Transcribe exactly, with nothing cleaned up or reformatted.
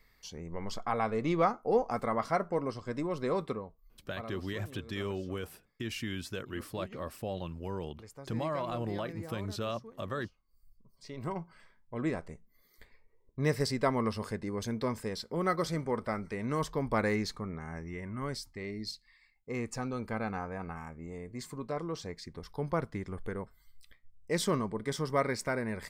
Sí, vamos a la deriva o a trabajar por los objetivos de otro. We have to deal with issues that reflect our fallen world. Tomorrow I want to lighten things up. A very... Si no, olvídate. Necesitamos los objetivos. Entonces, una cosa importante, no os comparéis con nadie, no estéis eh, echando en cara nada a nadie, disfrutar los éxitos, compartirlos, pero eso no, porque eso os va a restar energía.